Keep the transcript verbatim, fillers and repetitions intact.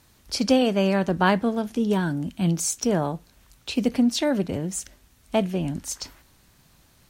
Today they are the Bible of the young and still, to the conservatives, advanced.